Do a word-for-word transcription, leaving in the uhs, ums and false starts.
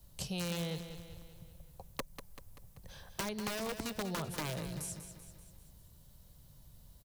can't, I know people want friends.